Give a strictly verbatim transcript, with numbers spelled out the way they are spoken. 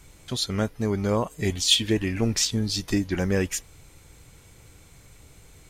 se maintenait au nord et il suivait les longues sinuosités de la mer Expo.